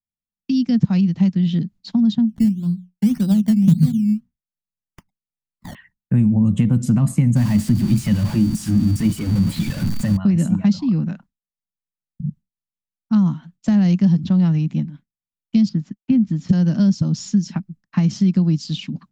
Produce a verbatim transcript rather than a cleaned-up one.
第一个怀疑的态度就是充得上电吗？那个外带没电吗？对，我觉得直到现在还是有一些人会质疑这些问题的，在马来西亚。会的，还是有的。啊，再来一个很重要的一点呢，电子电子车的二手市场还是一个未知数。